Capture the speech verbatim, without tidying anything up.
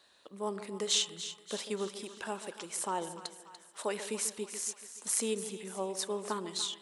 One condition, that he will keep perfectly silent, for if he speaks, the scene he beholds will vanish.